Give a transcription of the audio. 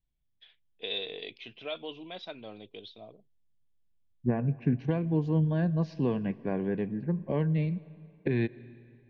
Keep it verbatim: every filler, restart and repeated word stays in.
Ee, kültürel bozulmaya sen de örnek verirsin abi. Yani kültürel bozulmaya nasıl örnekler verebilirim? Örneğin